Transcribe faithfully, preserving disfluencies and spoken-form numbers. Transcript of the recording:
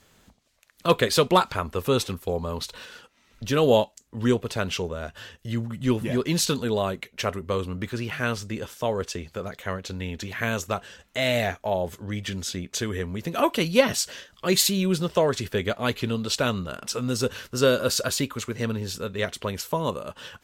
Okay, so Black Panther, first and foremost. Do you know what? Real potential there. You, you'll yeah. you'll instantly like Chadwick Boseman because he has the authority that that character needs. He has that air of regency to him. We think, okay, yes, I see you as an authority figure. I can understand that. And there's a there's a, a, a sequence with him and his uh, the actor playing his father